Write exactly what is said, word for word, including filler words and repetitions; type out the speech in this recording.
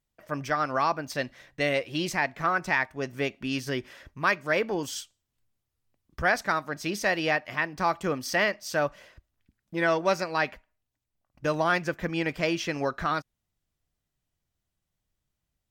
from John Robinson that he's had contact with Vic Beasley. Mike Vrabel's press conference, he said he had, hadn't talked to him since. So, you know, it wasn't like the lines of communication were constant.